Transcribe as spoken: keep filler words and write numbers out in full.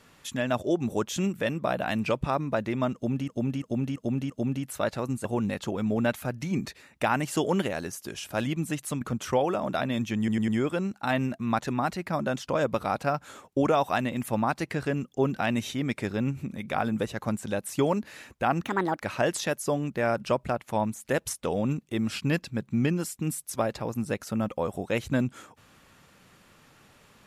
schnell nach oben rutschen, wenn beide einen Job haben, bei dem man um die, um die, um die, um die, um die zweitausend Euro netto im Monat verdient. Gar nicht so unrealistisch. Verlieben sich zum Controller und eine Ingenieurin, ein Mathematiker und ein Steuerberater oder auch eine Informatikerin und eine Chemikerin, egal in welcher Konstellation, dann kann man laut Gehaltsschätzung der Jobplattform Stepstone im Schnitt mit mindestens zweitausendsechshundert Euro rechnen.